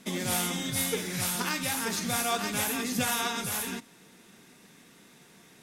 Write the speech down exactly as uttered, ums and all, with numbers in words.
اگه اشک برات نریزم